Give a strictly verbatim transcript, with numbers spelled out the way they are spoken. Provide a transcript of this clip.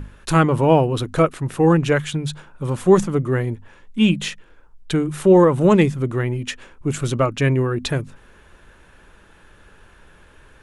Time of all was a cut from four injections of a fourth of a grain each to four of one-eighth of a grain each, which was about January tenth.